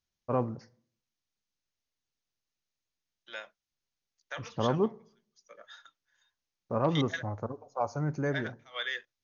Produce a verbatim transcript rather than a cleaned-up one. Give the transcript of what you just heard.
طرابلس. لا، مش طرابلس مش أبعد طرابلس؟ من الصين الصراحة. في طرابلس، أنا مع طرابلس عاصمة أنا ليبيا. حواليها.